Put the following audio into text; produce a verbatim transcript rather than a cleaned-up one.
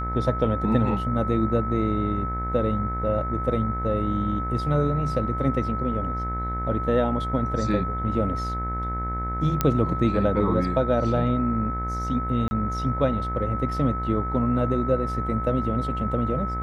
Entonces actualmente tenemos Ujú. una deuda de treinta de treinta y es una deuda inicial de treinta y cinco millones. Ahorita ya vamos como en treinta y Sí, dos millones. Y pues lo que te ok, digo, la pero deuda es bien, pagarla sí. en, ci- en cinco años. Pero hay gente que se metió con una deuda de setenta millones, ochenta millones